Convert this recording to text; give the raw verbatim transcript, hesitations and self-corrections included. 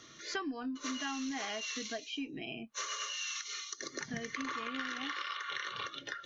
someone from down there could like shoot me. So G G, I guess.